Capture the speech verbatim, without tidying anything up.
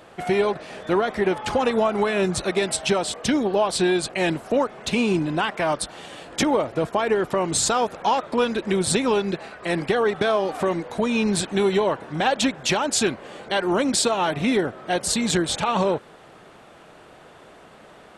Field, the record of twenty-one wins against just two losses and fourteen knockouts. Tua, the fighter from South Auckland, New Zealand, and Gary Bell from Queens, New York. Magic Johnson at ringside here at Caesars Tahoe.